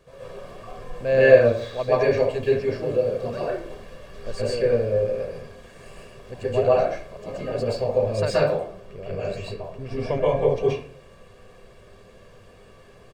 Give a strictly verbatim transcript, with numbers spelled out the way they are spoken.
Mais euh, on va bien sortir quelque chose de ton travail. Parce, parce que, que tu as déjà l'âge. Il ne reste pas encore cinq ans. Puis voilà, je ne sais pas. Je ne me sens pas encore trop.